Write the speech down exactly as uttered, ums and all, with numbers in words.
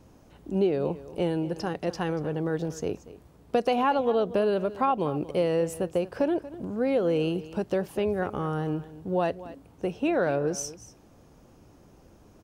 new in the time, a time of an emergency. But they had a little bit of a problem, is that they couldn't really put their finger on what the heroes